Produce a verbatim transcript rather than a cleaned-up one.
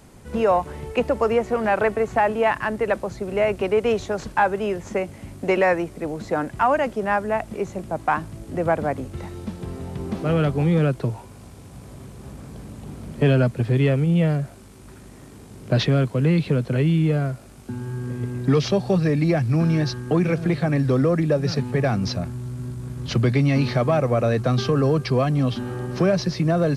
que esto podía ser una represalia ante la posibilidad de querer ellos abrirse de la distribución. Ahora quien habla es el papá de Barbarita. Bárbara conmigo era todo. Era la preferida mía, la llevaba al colegio, la traía. Los ojos de Elías Núñez hoy reflejan el dolor y la desesperanza. Su pequeña hija Bárbara, de tan solo ocho años, fue asesinada el